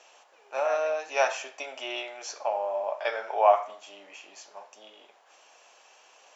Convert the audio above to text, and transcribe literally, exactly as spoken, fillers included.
uh ya shooting games or M M O R P G which is multi